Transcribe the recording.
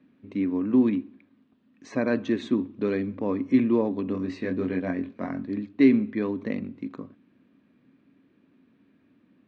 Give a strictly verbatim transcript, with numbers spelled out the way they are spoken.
Lui sarà Gesù d'ora in poi il luogo dove si adorerà il Padre, il Tempio autentico.